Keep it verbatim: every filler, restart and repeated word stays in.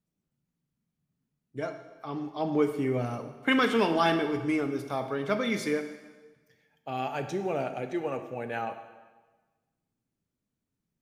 Yep, I'm I'm with you. Uh, pretty much in alignment with me on this top range. How about you, Sia? Uh, I do want to I do want to point out